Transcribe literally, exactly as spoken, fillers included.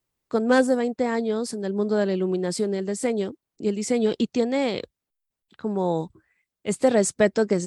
con más de veinte años en el mundo de la iluminación y el diseño, y el diseño, y tiene como este respeto que